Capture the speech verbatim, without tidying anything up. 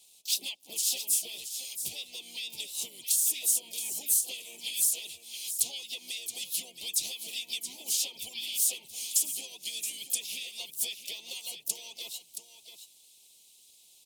Knapp med känslor, penna min är sjuk. Se som den hostar och nyser. Tar jag med mig jobbet hem, ringer morsan polisen. Så jag är ute hela veckan, alla dagar.